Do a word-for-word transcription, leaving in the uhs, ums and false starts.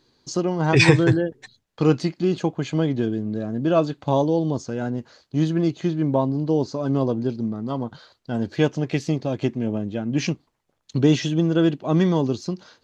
tasarım hem de böyle pratikliği çok hoşuma gidiyor benim de yani. Birazcık pahalı olmasa yani yüz bin iki yüz bin bandında olsa Ami alabilirdim ben de ama yani fiyatını kesinlikle hak etmiyor bence. Yani düşün, beş yüz bin lira verip Ami mi alırsın